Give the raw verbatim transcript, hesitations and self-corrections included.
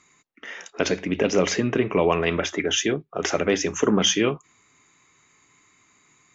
Les activitats del centre inclouen la investigació, els serveis d'informació,